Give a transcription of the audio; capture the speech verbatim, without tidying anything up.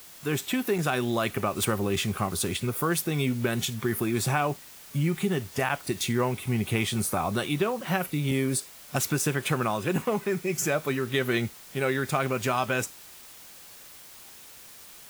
there's two things I like about this Revelation conversation. The first thing you mentioned briefly is how you can adapt it to your own communication style. Now, you don't have to use a specific terminology. I know in the example you're giving, you know, you're talking about job as